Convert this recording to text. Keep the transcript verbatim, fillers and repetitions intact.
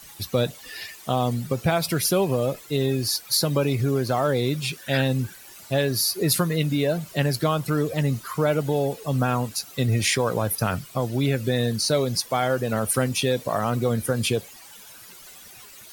But um, but Pastor Silva is somebody who is our age and has is from India and has gone through an incredible amount in his short lifetime. Uh, we have been so inspired in our friendship, our ongoing friendship.